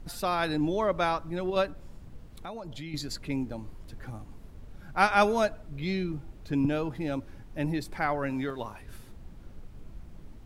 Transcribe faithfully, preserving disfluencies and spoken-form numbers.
side and more about, you know what? I want Jesus' kingdom to come. I, I want you to know him and his power in your life.